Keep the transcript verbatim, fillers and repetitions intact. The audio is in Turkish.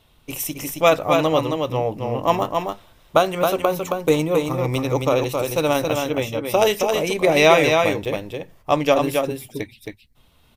eksiklik var, anlamadım, anlamadım ne olduğunu ama ama bence mesela ben, ben çok ben beğeniyorum kanka. Millet o kadar eleştirirse de ben aşırı beğeniyorum. Sadece çok iyi bir ayağı yok bence. Ama mücadelesi çok yüksek.